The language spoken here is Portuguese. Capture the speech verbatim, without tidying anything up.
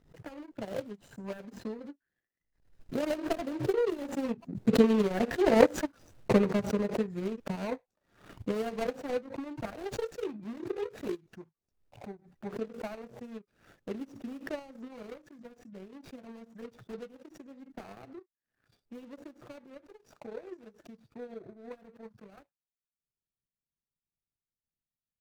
Tá num prédio, tipo, é absurdo. E eu lembro que era bem pequenininha, assim, pequenininha, era criança, quando passou na T V e tal. E aí agora saiu o documentário, eu achei assim, muito bem feito. Porque ele fala assim, ele explica as nuances do acidente, era um acidente que poderia ter sido evitado. E aí você descobre outras coisas, que tipo, o aeroporto lá